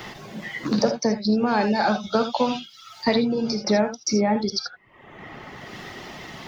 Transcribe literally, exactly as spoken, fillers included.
Dr Bizimana avuga ko hari n'indi draft yanditswe